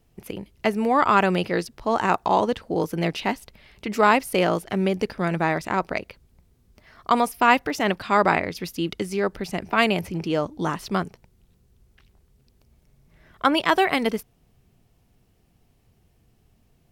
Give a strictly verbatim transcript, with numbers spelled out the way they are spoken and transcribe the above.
As more automakers pull out all the tools in their chest to drive sales amid the coronavirus outbreak. Almost five percent of car buyers received a zero percent financing deal last month. On the other end of the